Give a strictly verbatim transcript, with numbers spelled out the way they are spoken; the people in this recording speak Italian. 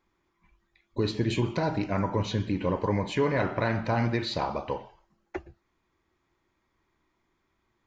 Questi risultati hanno consentito la promozione al prime time del sabato.